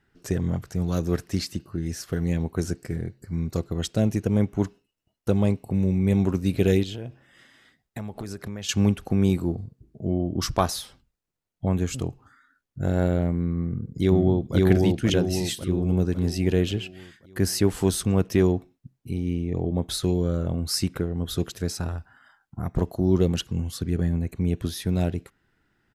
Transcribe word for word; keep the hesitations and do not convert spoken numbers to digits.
tema, porque tem um lado artístico e isso para mim é uma coisa que, que me toca bastante, e também porque também como membro de igreja é uma coisa que mexe muito comigo, o, o espaço onde eu estou. Um, eu, eu acredito, e já disse isto numa das minhas igrejas, que se eu fosse um ateu e, ou uma pessoa, um seeker, uma pessoa que estivesse à, à procura, mas que não sabia bem onde é que me ia posicionar e que